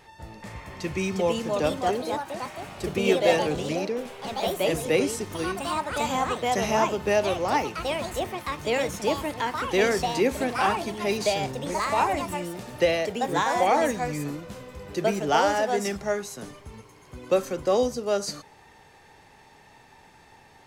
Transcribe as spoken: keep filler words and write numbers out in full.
to be, to more, be productive, more productive, to, to be, be a better leader, leader and, basically, and basically to have a better, to have a better, to have a better life. There are different occupations, there are different occupations, there are different occupations that require you that to be require you to be live and in person. But for those of us